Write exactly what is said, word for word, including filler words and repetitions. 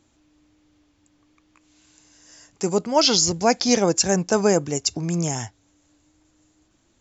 ты вот можешь заблокировать рен тв блядь у меня